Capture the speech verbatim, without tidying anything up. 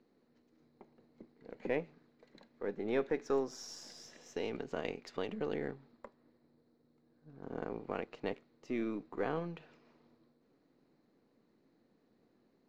Okay, for the NeoPixels, same as I explained earlier. Uh, we want to connect to ground.